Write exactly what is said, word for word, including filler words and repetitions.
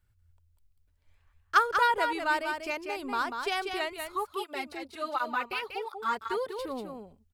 આવતા રવિવારે ચેન્નઈમાં ચેમ્પિયન્સ હોકી મેચો જોવા માટે હું આતુર છું.